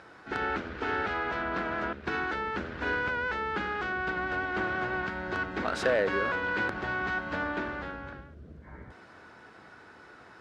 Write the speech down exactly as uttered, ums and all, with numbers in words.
Ma serio?